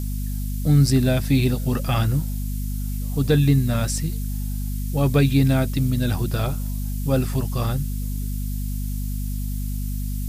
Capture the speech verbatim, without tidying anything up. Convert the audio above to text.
उन्ज़िला फ़ीहिल क़ुरआनु हुदल लिन्नासि व बय्यिनातिम मिनल हुदा वल फ़ुरक़ान।